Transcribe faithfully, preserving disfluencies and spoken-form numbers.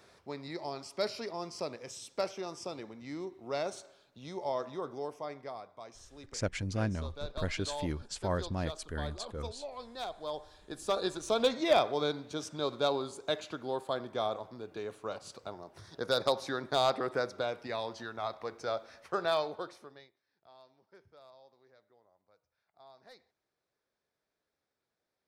When you on, especially on Sunday, especially on Sunday, when you rest, you are you are glorifying God by sleeping. Exceptions I know, so precious few, as far as my experience goes. That was a long nap. Well, it's is it Sunday? Yeah. Well, then just know that that was extra glorifying to God on the day of rest. I don't know if that helps you or not, or if that's bad theology or not. But uh, for now, it works for me um, with uh, all that we have going on. But um, hey.